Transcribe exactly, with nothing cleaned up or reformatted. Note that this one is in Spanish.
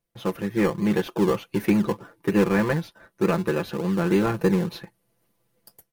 ofreció mil escudos y cinco trirremes durante la Segunda Liga Ateniense.